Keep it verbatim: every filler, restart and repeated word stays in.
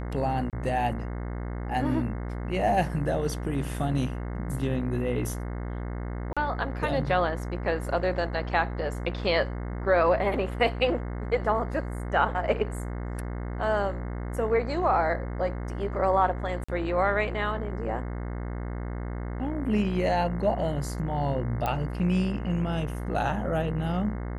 plant dad, and yeah, that was pretty funny during the days. Well, I'm kind of yeah. jealous because other than a cactus, I can't grow anything. It all just dies. Um, so where you are, like, do you grow a lot of plants where you are right now in India? Currently, yeah, I've got a small balcony in my flat right now.